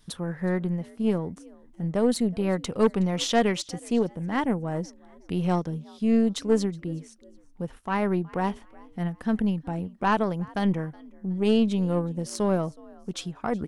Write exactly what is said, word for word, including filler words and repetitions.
were heard in the fields, and those who dared to open their shutters to see what the matter was beheld a huge lizard beast with fiery breath and accompanied by rattling thunder raging over the soil, which he hardly